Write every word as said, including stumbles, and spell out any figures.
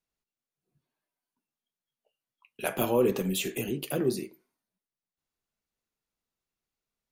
La parole est à Monsieur Éric Alauzet.